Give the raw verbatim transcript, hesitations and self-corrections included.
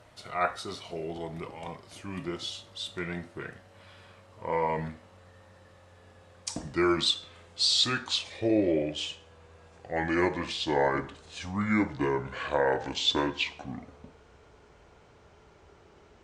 to access holes on the on, through this spinning thing. Um, there's six holes on the other side. Three of them have a set screw.